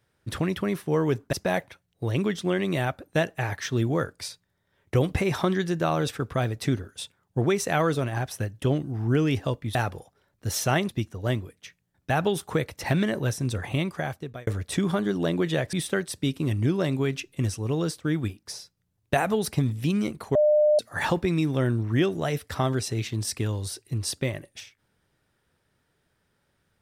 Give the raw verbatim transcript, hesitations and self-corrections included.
in twenty twenty-four with best-backed language learning app that actually works. Don't pay hundreds of dollars for private tutors or waste hours on apps that don't really help you. Babbel, the signs speak the language. Babbel's quick ten-minute lessons are handcrafted by over two hundred language experts. You start speaking a new language in as little as three weeks. Babbel's convenient courses are helping me learn real-life conversation skills in Spanish.